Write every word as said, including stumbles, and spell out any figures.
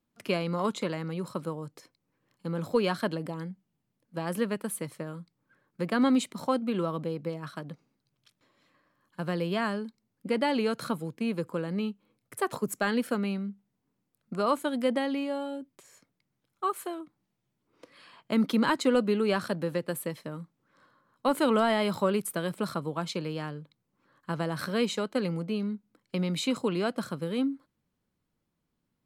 כי האימהות שלהם היו חברות. הם הלכו יחד לגן, ואז לבית הספר, וגם המשפחות בילו הרבה ביחד. אבל אייל גדל להיות חברותי וקולני, קצת חוצפן לפעמים, ועופר גדל להיות עופר. הם כמעט שלא בילו יחד בבית הספר. עופר לא היה יכול להצטרף לחבורה של אייל, אבל אחרי שעות הלימודים הם המשיכו להיות החברים